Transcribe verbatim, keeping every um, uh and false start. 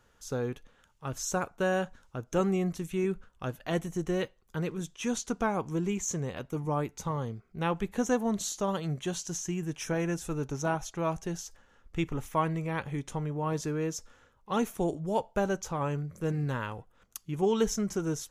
episode. I've sat there, I've done the interview, I've edited it, and it was just about releasing it at the right time. Now, because everyone's starting just to see the trailers for The Disaster Artist, people are finding out who Tommy Wiseau is, I thought what better time than now. You've all listened to this